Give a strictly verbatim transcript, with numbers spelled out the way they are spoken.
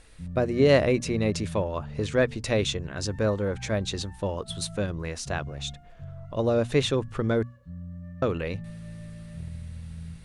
By the year eighteen eighty-four, his reputation as a builder of trenches and forts was firmly established, although official promote slowly